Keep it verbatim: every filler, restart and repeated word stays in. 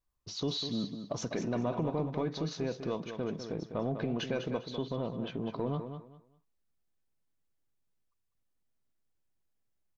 الصوص اصلا لما اكل مكرونه بوايت صوص هي بتبقى مشكله بالنسبه لي، فممكن المشكله تبقى في الصوص مثلا مش في المكرونه.